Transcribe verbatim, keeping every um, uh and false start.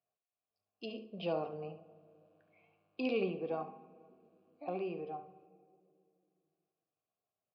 I giorni. Il libro. El libro.